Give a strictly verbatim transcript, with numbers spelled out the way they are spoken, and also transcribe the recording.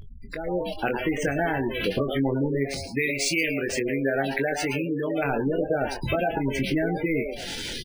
Artesanal. Los próximos lunes de diciembre se brindarán clases y milongas abiertas para principiantes